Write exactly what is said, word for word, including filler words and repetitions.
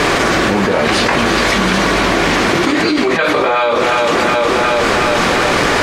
убирать. We have uh, uh, uh,